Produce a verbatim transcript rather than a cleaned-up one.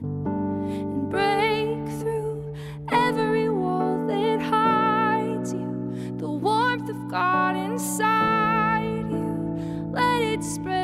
and break through every wall that hides you. The warmth of God inside you, let it spread.